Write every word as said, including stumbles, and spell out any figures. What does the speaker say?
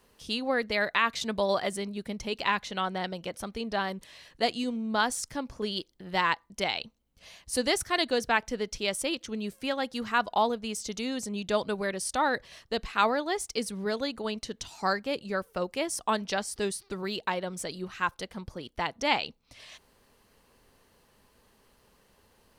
keyword there, actionable, as in you can take action on them and get something done, that you must complete that day. So this kind of goes back to the T S H. When you feel like you have all of these to-dos and you don't know where to start, the power list is really going to target your focus on just those three items that you have to complete that day.